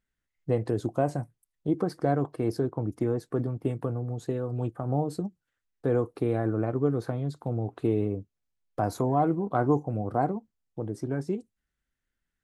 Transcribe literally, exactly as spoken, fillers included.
dentro de su casa. Y pues claro que eso se convirtió después de un tiempo en un museo muy famoso, pero que a lo largo de los años como que pasó algo, algo como raro, por decirlo así,